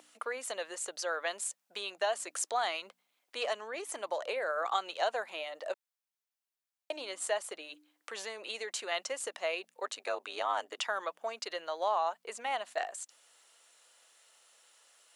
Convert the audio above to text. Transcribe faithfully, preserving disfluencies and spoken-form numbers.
reason of this observance being thus explained, the unreasonable error, on the other hand, of any necessity presume either to anticipate or to go beyond the term appointed in the law is manifest.